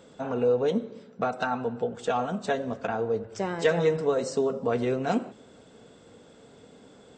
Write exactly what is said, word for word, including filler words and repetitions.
mà lừa vĩnh bà tam bụng bụng cho nó tranh mà cào vĩnh chẳng những thôi suốt bỏ dương nắng